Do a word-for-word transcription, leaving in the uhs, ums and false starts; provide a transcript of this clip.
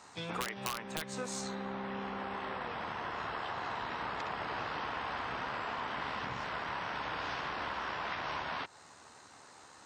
Grapevine, Texas.